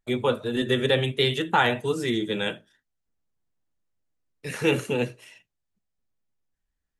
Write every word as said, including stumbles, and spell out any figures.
Alguém pode, deveria me interditar, inclusive, né?